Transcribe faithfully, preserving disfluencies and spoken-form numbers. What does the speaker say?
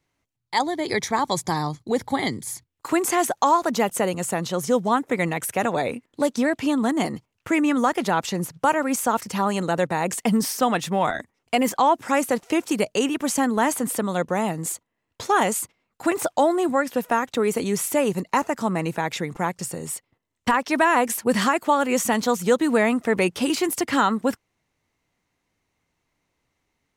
Elevate your travel style with Quince. Quince has all the jet-setting essentials you'll want for your next getaway, like European linen, premium luggage options, buttery soft Italian leather bags, and so much more. And is all priced at fifty to eighty percent less than similar brands. Plus, Quince only works with factories that use safe and ethical manufacturing practices. Pack your bags with high-quality essentials you'll be wearing for vacations to come with